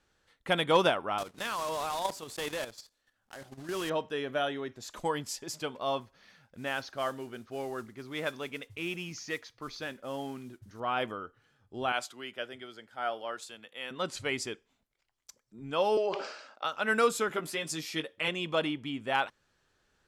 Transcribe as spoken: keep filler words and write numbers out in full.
kind of go that route. Now, I'll also say this. I really hope they evaluate the scoring system of NASCAR moving forward, because we had like an eighty-six percent owned driver last week. I think it was in Kyle Larson. And let's face it, no, uh, under no circumstances should anybody be that